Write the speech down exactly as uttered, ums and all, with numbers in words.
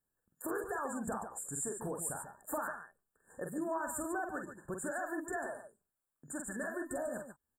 three thousand dollars to sit courtside. Fine. If you are a celebrity, but you're everyday, just an everyday